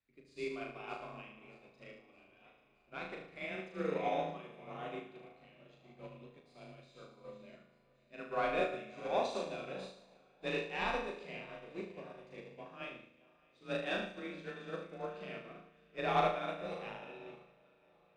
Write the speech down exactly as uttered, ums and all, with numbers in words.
You can see my lab behind me on the table that I'm at. And I can pan through all my variety of different cameras. You can go and look inside my server room there. And a variety of things. You'll also notice that it added the camera that we put on the table behind me. So the M three thousand four camera, it automatically added